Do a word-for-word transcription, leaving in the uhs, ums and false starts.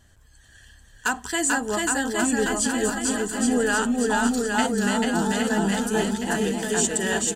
Après avoir perdu le tir, Mola elle-même avec Richter